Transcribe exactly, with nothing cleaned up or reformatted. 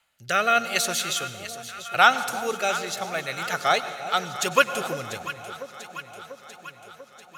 दालान एस'सिएशननि रां थुबुर गाज्रि सामलायनायनि थाखाय आं जोबोद दुखु मोनदों।